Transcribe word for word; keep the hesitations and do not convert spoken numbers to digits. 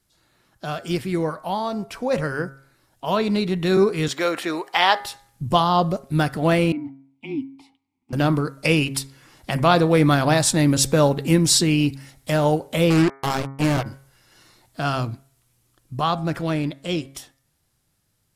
Uh, if you're on Twitter, all you need to do is go to at Bob McLean eight, the number eight. And by the way, my last name is spelled M C L A I N. Uh, Bob McLean eight.